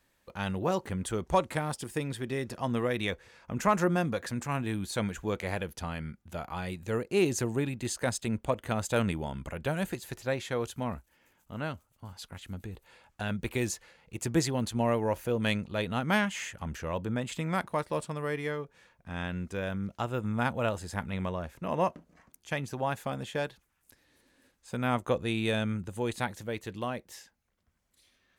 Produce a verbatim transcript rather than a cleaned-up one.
And welcome to a podcast of things we did on the radio. I'm trying to remember, because I'm trying to do so much work ahead of time, that I there is a really disgusting podcast-only one, but I don't know if it's for today's show or tomorrow. I know. Oh, I'm scratching my beard. Um, because it's a busy one tomorrow. We're off filming Late Night MASH. I'm sure I'll be mentioning that quite a lot on the radio. And um, other than that, what else is happening in my life? Not a lot. Changed the Wi-Fi in the shed. So now I've got the um, the voice-activated light.